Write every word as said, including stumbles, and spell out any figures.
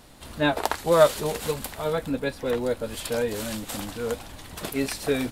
Now, where I, I reckon the best way to work, I'll just show you and then you can do it, is to